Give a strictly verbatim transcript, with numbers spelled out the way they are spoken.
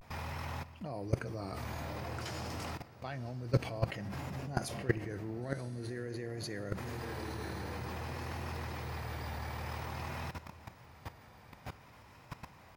Oh, look at that. Bang on with the parking. That's pretty good. Right on the zero zero zero.